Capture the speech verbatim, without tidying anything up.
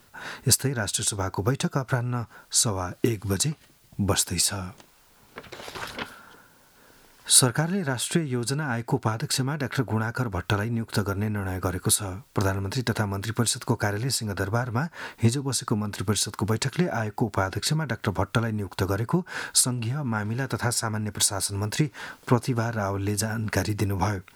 यस्तै राष्ट्रसभाको बैठक अपराह्न सवा एक बजे बस्दैछ। सरकारले राष्ट्रिय योजना आयोगको उपाध्यक्षमा डाक्टर गुणाकर भट्टलाई नियुक्त गर्ने निर्णय गरेको छ। प्रधानमन्त्री तथा मन्त्री परिषदको कार्यालय सिंहदरबारमा हिजो बसेको मन्त्री परिषदको बैठकले आयोगको उपाध्यक्षमा डाक्टर भट्टलाई नियुक्त गरेको संघीय मामिला तथा सामान्य प्रशासन मन्त्री प्रतिभा रावलले जानकारी दिनुभयो।